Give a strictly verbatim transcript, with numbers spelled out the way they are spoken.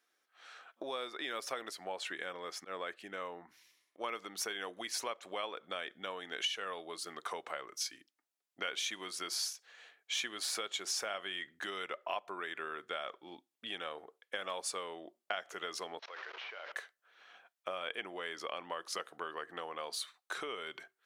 was, you know, I was talking to some Wall Street analysts, and they're like, you know, one of them said, you know, we slept well at night knowing that Cheryl was in the co-pilot seat, that she was this, she was such a savvy, good operator that, you know, and also acted as almost like a check uh, in ways on Mark Zuckerberg like no one else could.